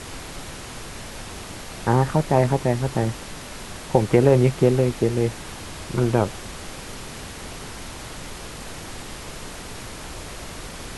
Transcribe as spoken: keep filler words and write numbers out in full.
อ่าเข้าใจเข้าใจเข้าใจผมเก็ตเลยนี่เก็ตเลยเก็ตเลยมันแบบ